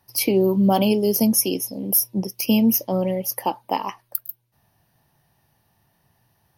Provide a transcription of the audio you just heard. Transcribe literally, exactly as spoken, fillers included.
two money-losing seasons, the team's owners cut back.